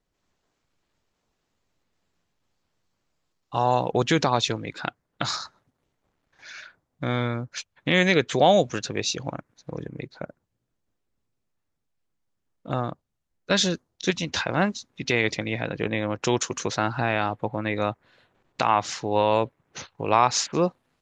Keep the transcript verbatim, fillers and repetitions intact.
哦，我就《大话西游》没看，嗯，因为那个妆我不是特别喜欢，所以我就没看。嗯，但是最近台湾电影也挺厉害的，就那个什么《周处除三害》呀，包括那个大佛普拉斯，